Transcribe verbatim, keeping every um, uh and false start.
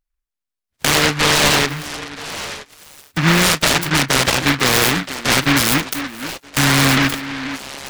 I hear about them about every day, every week, and